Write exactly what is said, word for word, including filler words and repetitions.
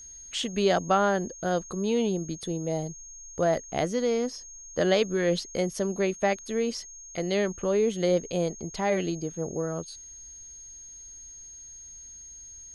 should be a bond of communion between men. But as it is, the laborers in some great factories and their employers live in entirely different worlds.